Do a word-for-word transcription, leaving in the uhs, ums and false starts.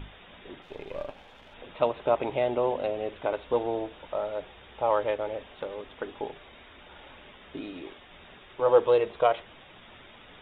a uh, telescoping handle, and it's got a swivel uh, power head on it, so it's pretty cool. The rubber-bladed Scotch